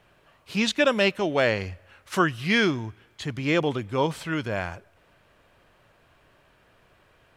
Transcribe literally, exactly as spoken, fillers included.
He's going to make a way for you to be able to go through that